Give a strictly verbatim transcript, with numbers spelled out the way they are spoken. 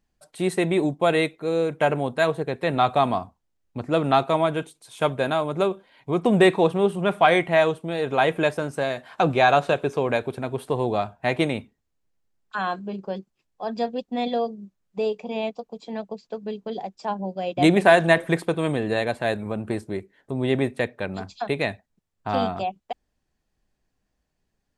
ची से भी ऊपर एक टर्म होता है, उसे कहते हैं नाकामा। मतलब नाकामा जो शब्द है ना, मतलब वो तुम देखो उसमें उसमें फाइट है, उसमें लाइफ लेसन्स है। अब ग्यारह सौ एपिसोड है, कुछ ना कुछ तो होगा, है कि नहीं? हाँ बिल्कुल। और जब इतने लोग देख रहे हैं तो कुछ ना कुछ तो बिल्कुल अच्छा होगा ही, ये भी शायद डेफिनेटली। नेटफ्लिक्स पे तुम्हें मिल जाएगा शायद, वन पीस भी, तुम ये भी चेक करना, अच्छा। ठीक है? ठीक हाँ। है।